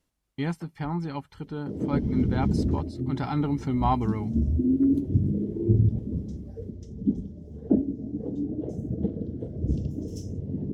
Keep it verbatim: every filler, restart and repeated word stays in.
Erste Fernsehauftritte folgten in Werbespots, unter anderem für Marlboro.